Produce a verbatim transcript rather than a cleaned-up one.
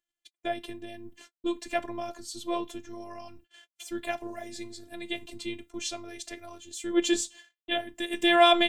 they can then look to capital markets as well to draw on through capital raisings and, and again, continue to push some of these technologies through, which is, you know, th- there are many